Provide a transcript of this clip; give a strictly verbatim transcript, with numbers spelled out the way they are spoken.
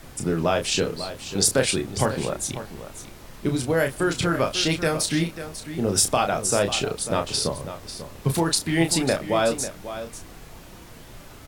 to their live shows, and especially the parking lot scene. It was where I first heard about Shakedown Street, you know, the spot outside shows, not the song. Before experiencing that wild